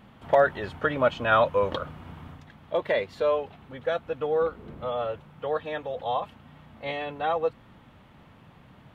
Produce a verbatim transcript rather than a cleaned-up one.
part is pretty much now over. Okay, so we've got the door uh, door handle off, and now let's